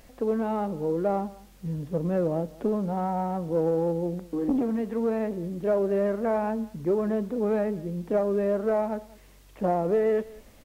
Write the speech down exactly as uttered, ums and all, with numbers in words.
Tunago la, informeva tunago. Jone truel, intrau derrat, jone truel, intrau derrat, sabes,